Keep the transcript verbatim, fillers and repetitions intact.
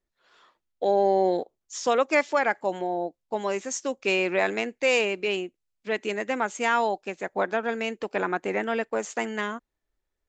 O solo que fuera como, como dices tú, que realmente ve, retienes demasiado o que se acuerda realmente o que la materia no le cuesta en nada,